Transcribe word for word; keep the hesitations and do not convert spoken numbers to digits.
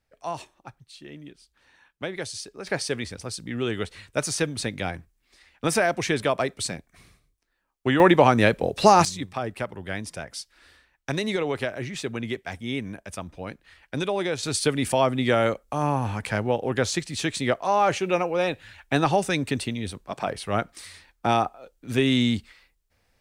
Oh, I'm a genius. Maybe go to, let's go seventy cents. Let's be really aggressive. That's a seven percent gain. And let's say Apple shares go up eight percent. Well, you're already behind the eight ball. Plus, you paid capital gains tax. And then you got to work out, as you said, when you get back in at some point, and the dollar goes to seventy-five and you go, oh, okay, well, or it goes sixty-six and you go, oh, I should have done it with then. And the whole thing continues apace, right? Uh, the